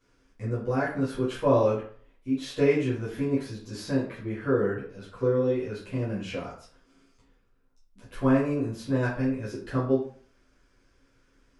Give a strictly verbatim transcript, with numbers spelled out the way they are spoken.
In the blackness which followed, each stage of the Phoenix's descent could be heard as clearly as cannon shots. The twanging and snapping as it tumbled